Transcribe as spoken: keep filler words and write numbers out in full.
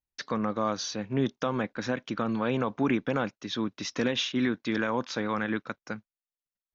Meeskonnakaaslase, nüüd Tammeka särki kandva Eino Puri penalti suutis Teleš hiljuti üle otsajoone lükata.